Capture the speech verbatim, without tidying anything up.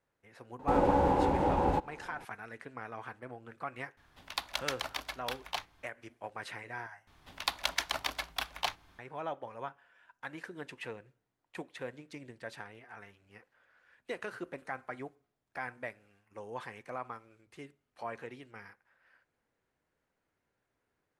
สมมุติว่าชีวิตเราไม่คาดฝันอะไรขึ้นมาเราหันไปมองเงินก้อนนี้เออเราแอบหยิบออกมาใช้ได้เพราะเราบอกแล้วว่าอันนี้คือเงินฉุกเฉินฉุกเฉินจริงๆถึงจะใช้อะไรอย่างเงี้ยเนี่ยก็คือเป็นการประยุกต์การแบ่งโหลไหกะละมังที่พลอยเคยได้ยินมา